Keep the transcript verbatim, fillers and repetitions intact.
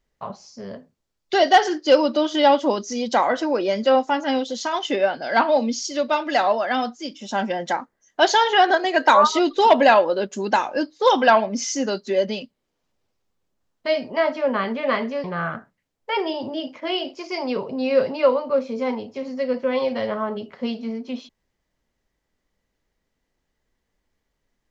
考试。对，但是结果都是要求我自己找，而且我研究的方向又是商学院的，然后我们系就帮不了我，让我自己去商学院找，而商学院的那个导师又做不了我的主导，又做不了我们系的决定。对，那就难就难就难。那你你可以就是你有你有你有问过学校，你就是这个专业的，然后你可以就是继续。